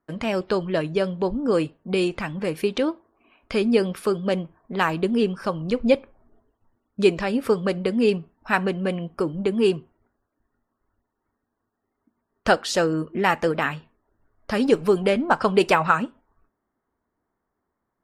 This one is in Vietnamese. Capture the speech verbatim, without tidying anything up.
dẫn theo Tôn Lợi Dân bốn người đi thẳng về phía trước. Thế nhưng Phương Minh lại đứng im không nhúc nhích. Nhìn thấy Phương Minh đứng im, Hoa Minh Minh cũng đứng im. Thật sự là tự đại. Thấy Dược Vương đến mà không đi chào hỏi.